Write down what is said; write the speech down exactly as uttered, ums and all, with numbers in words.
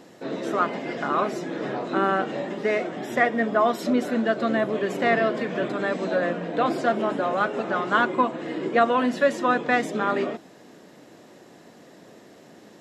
Šlapki haos. Gde sednem da osmislim da to ne bude stereotip, da to ne bude dosadno, da ovako, da onako. Ja volim sve svoje pesme, ali